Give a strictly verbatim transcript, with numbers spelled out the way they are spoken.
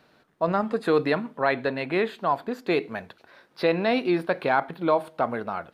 ഒന്നാമത്തെ ചോദ്യം, write the negation of the statement. Chennai is the capital of Tamil Nadu.